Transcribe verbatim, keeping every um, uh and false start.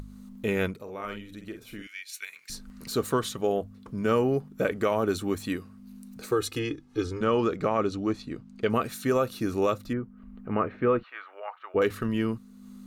and allow you to get through these things. So first of all, know that God is with you. The first key is know that God is with you. It might feel like He's left you. It might feel like He has walked away from you.